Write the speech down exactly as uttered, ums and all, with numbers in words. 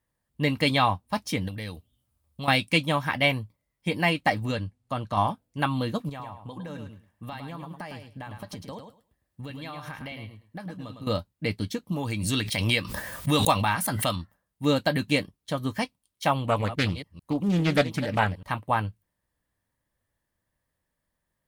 nên cây nho phát triển đồng đều. Ngoài cây nho Hạ Đen, hiện nay tại vườn còn có năm mươi gốc nho mẫu đơn và nho móng tay đang phát triển tốt. Vườn nho Hạ Đen đang được mở cửa để tổ chức mô hình du lịch trải nghiệm, vừa quảng bá sản phẩm, vừa tạo điều kiện cho du khách trong và ngoài tỉnh cũng như nhân dân trên địa bàn tham quan.